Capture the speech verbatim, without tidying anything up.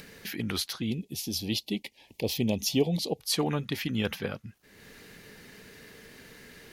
Für Industrien ist es wichtig, dass Finanzierungsoptionen definiert werden.